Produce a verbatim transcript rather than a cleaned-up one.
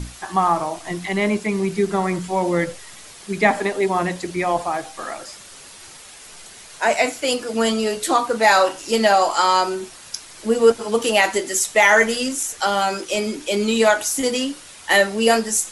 model. And, and anything we do going forward, we definitely want it to be all five boroughs. I, I think when you talk about, you know, um, we were looking at the disparities um, in, in New York City, and we understand